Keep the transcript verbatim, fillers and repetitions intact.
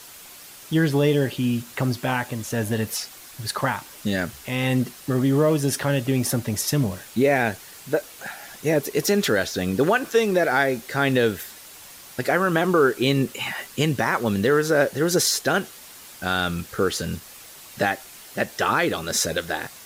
years later, he comes back and says that it's it was crap. Yeah. And Ruby Rose is kind of doing something similar. Yeah. The, yeah, it's it's interesting. The one thing that I kind of like, I remember in in Batwoman, there was a there was a stunt um, person that that died on the set of that.